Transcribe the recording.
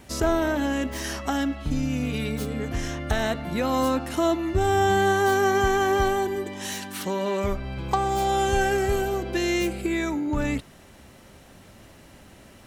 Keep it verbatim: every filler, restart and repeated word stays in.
Side, I'm here at your command, for I'll be here waiting.